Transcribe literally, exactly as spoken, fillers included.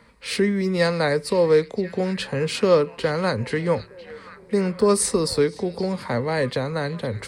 十余年来作为故宫陈设展览之用，另多次随故宫海外展览展出。